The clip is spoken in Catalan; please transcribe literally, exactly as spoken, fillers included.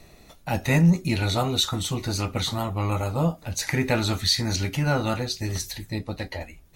Atén i resol les consultes del personal valorador adscrit a les oficines liquidadores de districte hipotecari.